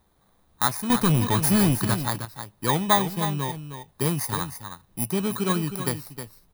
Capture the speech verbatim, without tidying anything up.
足元にご注意ください。よんばん線の電車は池袋行きです。